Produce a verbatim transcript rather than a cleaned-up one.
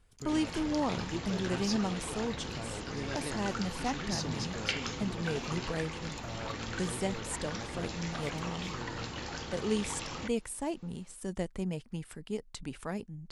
believed the war and living among soldiers has had an effect on me and made me braver. The Zeps don't frighten me at all. At least, they excite me so that they make me forget to be frightened.